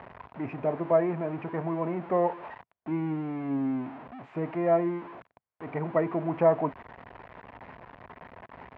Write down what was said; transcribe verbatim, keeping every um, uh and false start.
visitar tu país, me han dicho que es muy bonito y sé que hay que es un país con mucha cultura.